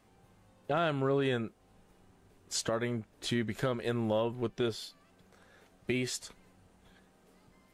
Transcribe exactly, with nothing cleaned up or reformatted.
I'm really in starting to become in love with this beast.